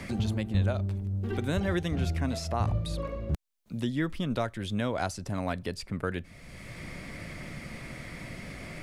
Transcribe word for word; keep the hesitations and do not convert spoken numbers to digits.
just making it up. But then everything just kind of stops. The European doctors know acetanilide gets converted